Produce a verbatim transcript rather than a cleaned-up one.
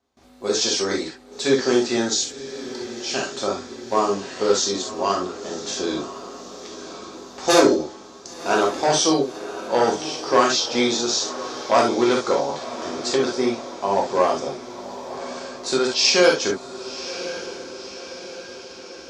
Let's just read Second Corinthians chapter one, verses one and two. Paul, an apostle of Christ Jesus by the will of God, and Timothy, our brother, to the church of